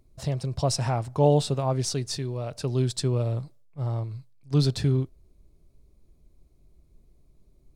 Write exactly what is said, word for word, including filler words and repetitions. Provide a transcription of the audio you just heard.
Southampton plus a half goal. So obviously to uh, to lose to a um, lose a two